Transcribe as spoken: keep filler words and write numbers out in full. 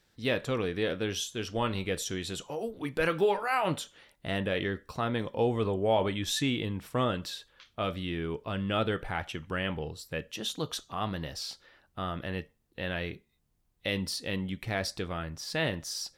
Yeah, totally. There's there's one he gets to. He says, "Oh, we better go around," and uh, you're climbing over the wall, but you see in front of you another patch of brambles that just looks ominous. Um, and it and I and and you cast Divine Sense,